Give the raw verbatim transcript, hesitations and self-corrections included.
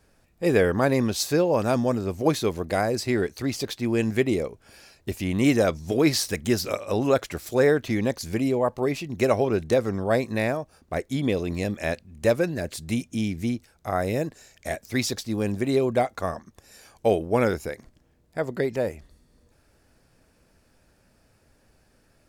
Hey there, my name is Phil, and I'm one of the voiceover guys here at three sixty Win Video. If you need a voice that gives a, a little extra flair to your next video operation, get a hold of Devin right now by emailing him at Devin, that's D E V I N, at three sixty win video dot com. Oh, one other thing. Have a great day.